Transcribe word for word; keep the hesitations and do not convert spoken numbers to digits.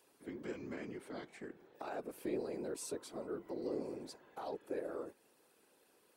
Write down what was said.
been manufactured. I have a feeling there's six hundred balloons out there